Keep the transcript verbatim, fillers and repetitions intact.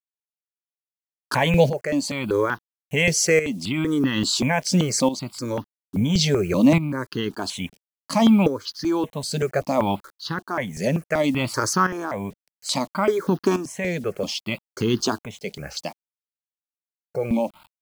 介護保険制度はへいせいじゅうにねんしがつに創設後、にじゅうよねんが経過し、介護を必要とする方を社会全体で支え合う社会保険制度として定着してきました。今後、